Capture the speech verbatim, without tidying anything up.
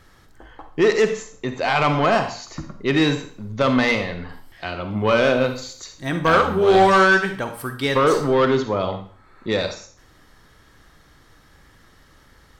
It, it's it's Adam West. It is the man, Adam West. And Burt Adam Ward. West. Don't forget. Burt Ward as well. Yes.